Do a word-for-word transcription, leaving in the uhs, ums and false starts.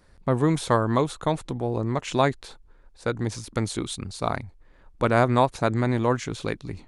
"My rooms are most comfortable and much liked," said Missus Bensusan, sighing, "but I have not had many lodgers lately."